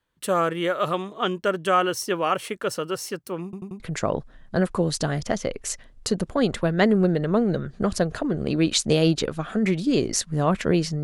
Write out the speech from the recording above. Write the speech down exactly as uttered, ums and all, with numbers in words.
आचार्य, अहम् अन्तर्जालस्य वार्षिकसदस्यत्वं control and of course dietetics, to the point where men and women among them not uncommonly reached the age of a hundred years without reason.